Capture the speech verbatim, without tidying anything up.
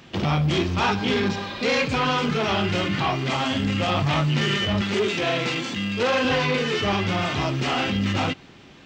Hot news, hot news, here comes the London hotline, the hot news of today. The ladies from the hotline.